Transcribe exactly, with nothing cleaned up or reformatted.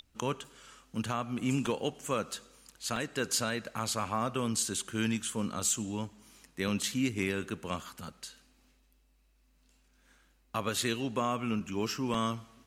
Gott und haben ihm geopfert seit der Zeit Asarhadons, des Königs von Assur, der uns hierher gebracht hat. Aber Zerubabel und Joschua